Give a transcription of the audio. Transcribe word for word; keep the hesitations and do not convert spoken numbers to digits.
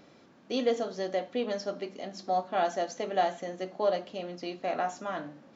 Dealers observed that premiums for big and small cars have stabilized since the quota came into effect last month.